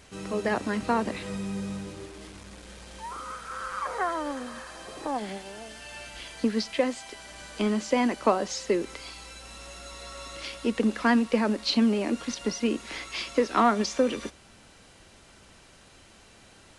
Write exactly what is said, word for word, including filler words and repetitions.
Pulled out my father. He was dressed in a Santa Claus suit. He'd been climbing down the chimney on Christmas Eve, his arms loaded with